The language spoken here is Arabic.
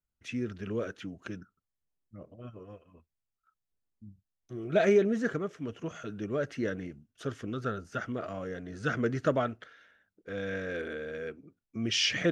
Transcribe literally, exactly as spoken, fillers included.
كتير دلوقتي وكده. اه اه اه آه. لا، هي الميزه كمان في مطروح دلوقتي، يعني بصرف النظر عن الزحمه، اه يعني الزحمه دي طبعا آه، مش